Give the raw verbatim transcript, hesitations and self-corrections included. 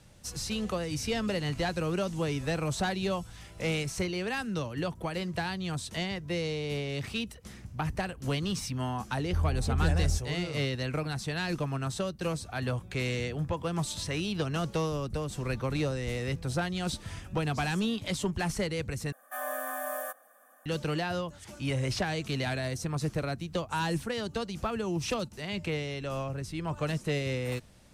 cinco de diciembre en el Teatro Broadway de Rosario, eh, celebrando los cuarenta años eh, de Hit. Va a estar buenísimo, Alejo, a los Qué amantes planazo, eh, eh, del rock nacional como nosotros, a los que un poco hemos seguido, ¿no? Todo, todo su recorrido de, de estos años. Bueno, para mí es un placer eh, presentar el otro lado, y desde ya eh, que le agradecemos este ratito a Alfredo Tot y Pablo Bullot, eh, que los recibimos con este